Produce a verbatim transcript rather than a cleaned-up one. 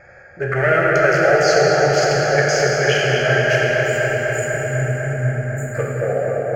The ground has also hosted exhibition matches, football,